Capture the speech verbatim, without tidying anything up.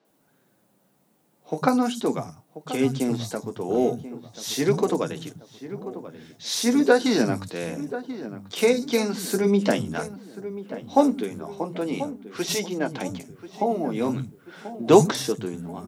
他の人が経験したことを知ることができる。知るだけじゃなくて経験するみたいになる。本というのは本当に不思議な体験。本を読む、読書というのは